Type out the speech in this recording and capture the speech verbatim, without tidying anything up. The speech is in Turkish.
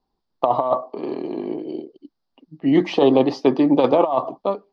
daha e, büyük şeyler istediğinde de rahatlıkla